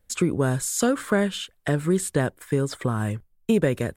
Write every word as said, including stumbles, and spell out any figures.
Streetwear so fresh, every step feels fly. eBay gets